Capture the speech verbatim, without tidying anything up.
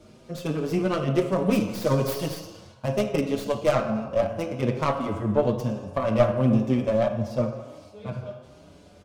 And so it was even on a different week. So it's just, I think they just look out and I think they get a copy of your bulletin and find out when to do that. And so.